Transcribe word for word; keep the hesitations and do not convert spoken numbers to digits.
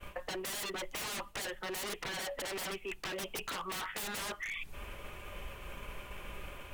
atender el deseo personal y poder hacer análisis políticos más finos